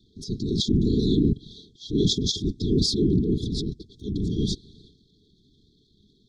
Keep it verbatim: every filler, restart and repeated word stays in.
קצת איזשהו גרעין שיש לו שליטה מסוימת ברוך הזאת, הדבר הזה.